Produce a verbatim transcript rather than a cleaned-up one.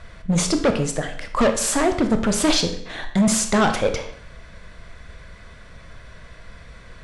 Mister Bigglesdyke caught sight of the procession and started.